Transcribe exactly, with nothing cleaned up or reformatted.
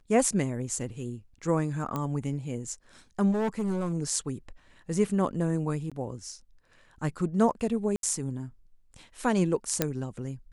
"Yes, Mary," said he, drawing her arm within his, and walking along the sweep, as if not knowing where he was. "I could not get away sooner. Fanny looked so lovely.